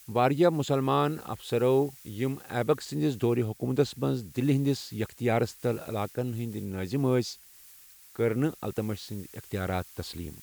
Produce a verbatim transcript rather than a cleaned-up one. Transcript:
واریاہ مُسلمان افسرو، یِم ایبک سندِس دورِ حکوٗمتس منٛز دِلہِ ہٕنٛدِس یختیارس تل علاقن ہٕنٛدۍ نٲظِم ٲسۍ، کٔر نہٕ التمش سٕنٛدۍ اختیارات تسلیم۔